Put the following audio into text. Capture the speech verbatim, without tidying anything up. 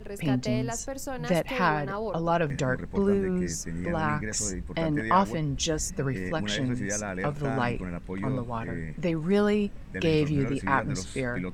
paintings that had a lot of dark blues, blacks, and often just the reflections of the light on the water. They really gave you the atmosphere